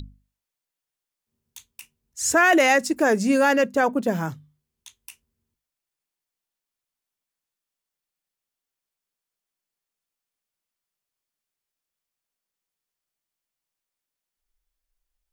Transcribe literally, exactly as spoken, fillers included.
Sale ya ci kaji ranar Takutaha.